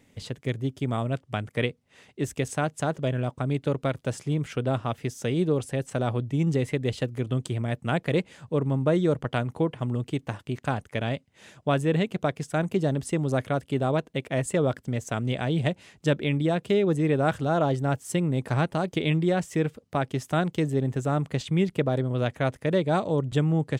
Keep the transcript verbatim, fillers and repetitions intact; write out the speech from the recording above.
दहशतगर्दी की मावनत बंद करे। इसके साथ साथ बैनुल अक़वामी तौर पर तस्लीम शुदा हाफिज़ सईद और सैयद सलाहुद्दीन जैसे दहशतगर्दों की हिमायत ना करे और मुंबई और पठानकोट हमलों की तहकीकात कराए। वाज़ेह है कि पाकिस्तान की जानिब से मुज़ाकरात की दावत एक ऐसे वक्त में सामने आई है जब इंडिया के वज़ीर दाखिला राजनाथ सिंह ने कहा था कि इंडिया सिर्फ पाकिस्तान के ज़ेर इंतज़ाम कश्मीर के बारे में मुज़ाकरात करेगा और जम्मू कश्मीर